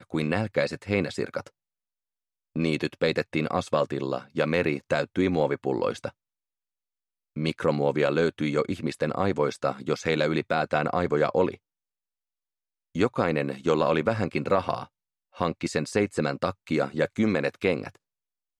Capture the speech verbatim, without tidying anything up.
kuin nälkäiset heinäsirkat. Niityt peitettiin asfaltilla ja meri täyttyi muovipulloista. Mikromuovia löytyi jo ihmisten aivoista, jos heillä ylipäätään aivoja oli. Jokainen, jolla oli vähänkin rahaa, hankki sen seitsemän takkia ja kymmenet kengät.